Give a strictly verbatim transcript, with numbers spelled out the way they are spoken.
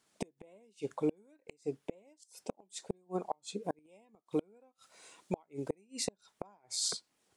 De bêzje kleur is it bêst te omskriuwen as rjemmekleurich mei in grizich waas.